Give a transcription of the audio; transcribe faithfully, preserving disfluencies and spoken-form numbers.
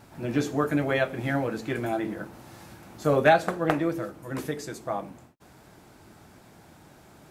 And they're just working their way up in here, and we'll just get them out of here. So that's what we're going to do with her. We're going to fix this problem.